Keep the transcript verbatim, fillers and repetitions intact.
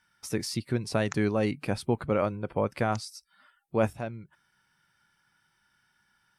sequence I do like. I spoke about it on the podcast with him.